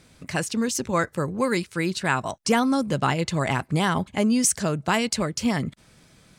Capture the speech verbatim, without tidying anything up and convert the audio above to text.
Customer support for worry-free travel. Download the Viator app now and use code Viator ten.